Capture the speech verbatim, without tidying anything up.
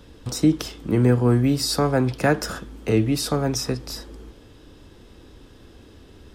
Identiques numéros huit cent vingt-quatre et huit cent vingt-sept.